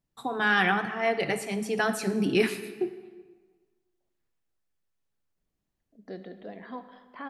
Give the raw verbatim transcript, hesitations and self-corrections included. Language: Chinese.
后妈，然后他还给他前妻当情敌。对对对，然后他